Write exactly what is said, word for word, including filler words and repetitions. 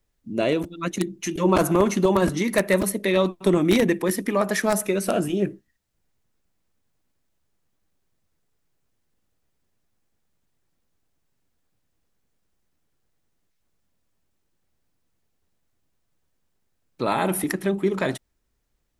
Daí eu vou lá, te, te dou umas mãos, te dou umas dicas até você pegar autonomia, depois você pilota a churrasqueira sozinho. Claro, fica tranquilo, cara.